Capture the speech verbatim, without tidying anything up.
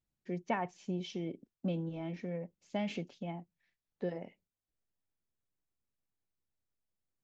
就是假期是每年是三十天。对。